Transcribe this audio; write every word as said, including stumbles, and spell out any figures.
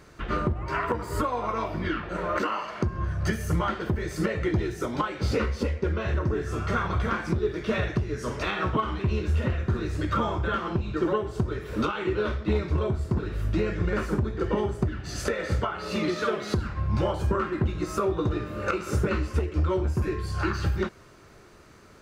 From sword of new. This is my defense mechanism. Mic check, check the mannerism. Kamikaze living catechism. Anarama in his cataclysm. Calm down, need the road split. Light it up, then blow split. Then messing with the bow speech. Stash spot, she is show shit. Mossberg to get your solar lift. Ace of spades taking golden sips. Itchy feet.